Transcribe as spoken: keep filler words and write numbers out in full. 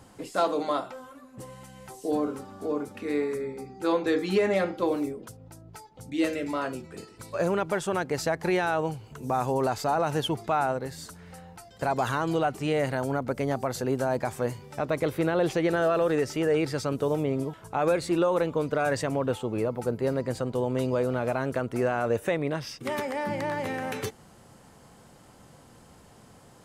estado mal. Por, porque de donde viene Antonio, viene Manny Pérez. Es una persona que se ha criado bajo las alas de sus padres, trabajando la tierra en una pequeña parcelita de café, hasta que al final él se llena de valor y decide irse a Santo Domingo a ver si logra encontrar ese amor de su vida, porque entiende que en Santo Domingo hay una gran cantidad de féminas. Yeah, yeah, yeah, yeah.